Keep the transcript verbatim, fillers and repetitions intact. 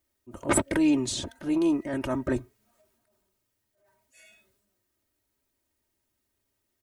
Of trains ringing and rumbling.